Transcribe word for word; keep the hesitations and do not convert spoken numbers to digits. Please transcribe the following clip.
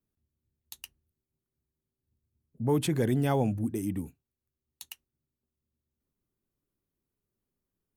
Bauchi garin yawon buɗe ido.